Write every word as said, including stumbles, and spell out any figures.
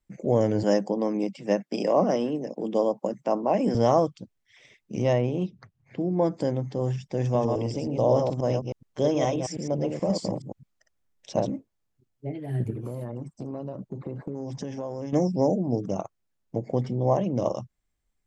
cinco anos a economia estiver pior ainda, o dólar pode estar mais alto, e aí tu mantendo teus, teus valores em dólar, tu vai ganhar em cima da inflação, sabe? Tu Verdade. vai ganhar em cima da, porque os teus valores não vão mudar, vão continuar em dólar.